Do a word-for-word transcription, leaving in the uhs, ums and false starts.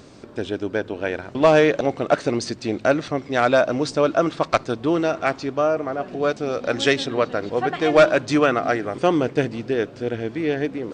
التجاذبات وغيرها. والله ممكن أكثر من ستين ألف فهمتني على مستوى الأمن فقط دون اعتبار معناها قوات الجيش الوطني وبالتالي والديوانة أيضا. ثم تهديدات إرهابية هذه